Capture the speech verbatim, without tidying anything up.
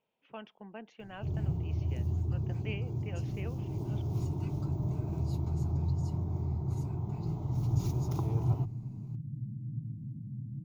fonts convencionals de notícies, però també té els seus...